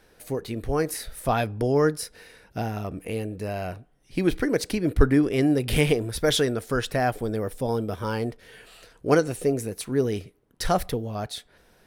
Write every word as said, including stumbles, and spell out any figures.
fourteen points, five boards, um, and uh, he was pretty much keeping Purdue in the game, especially in the first half when they were falling behind. One of the things that's really tough to watch